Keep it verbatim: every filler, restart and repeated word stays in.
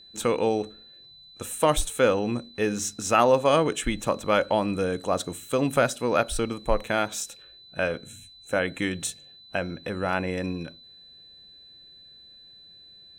Total, the first film is Zalava, which we talked about on the Glasgow Film Festival episode of the podcast. Uh, very good um, Iranian